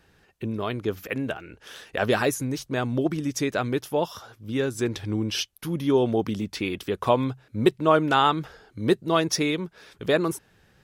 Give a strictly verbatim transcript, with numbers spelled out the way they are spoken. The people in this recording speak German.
in neuen Gewändern. Ja, wir heißen nicht mehr Mobilität am Mittwoch, wir sind nun Studio Mobilität. Wir kommen mit neuem Namen, mit neuen Themen. Wir werden uns